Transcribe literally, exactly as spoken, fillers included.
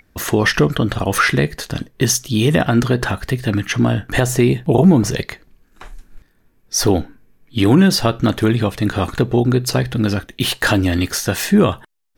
vorstürmt und draufschlägt, dann ist jede andere Taktik damit schon mal per se rum ums Eck. So, Younes hat natürlich auf den Charakterbogen gezeigt und gesagt, ich kann ja nichts dafür.